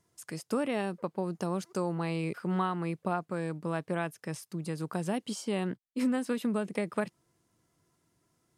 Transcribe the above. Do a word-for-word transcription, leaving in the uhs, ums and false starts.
история по поводу того, что у моих мамы и папы была пиратская студия звукозаписи. И у нас, в общем, была такая квартира